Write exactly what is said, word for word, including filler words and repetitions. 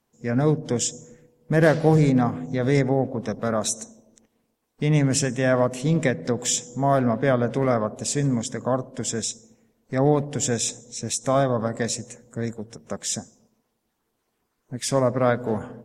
ja nõutus merekohina ja veevoogude pärast. Inimesed jäävad hingetuks maailma peale tulevate sündmuste kartuses ja ootuses, sest taevavägesid kõigutatakse. Eks ole praegu